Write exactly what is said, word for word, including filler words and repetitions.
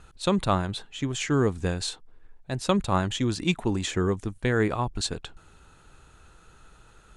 Sometimes she was sure of this, and sometimes she was equally sure of the very opposite.